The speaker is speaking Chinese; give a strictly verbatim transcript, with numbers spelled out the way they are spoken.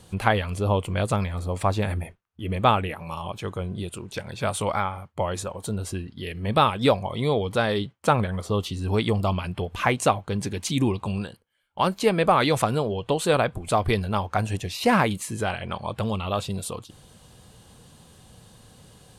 太阳之后准备要丈量的时候，发现哎没也没办法量嘛，就跟业主讲一下说啊，不好意思哦，真的是也没办法用哦，因为我在丈量的时候其实会用到蛮多拍照跟这个记录的功能。啊，既然没办法用，反正我都是要来补照片的，那我干脆就下一次再来弄啊，等我拿到新的手机。